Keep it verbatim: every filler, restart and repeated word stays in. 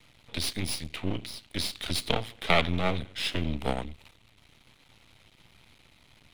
des Instituts ist Christoph Kardinal Schönborn.